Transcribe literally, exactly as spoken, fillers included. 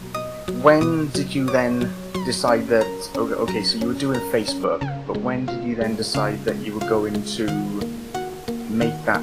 when did you then decide that, okay, okay, so you were doing Facebook, but when did you then decide that you were going to make that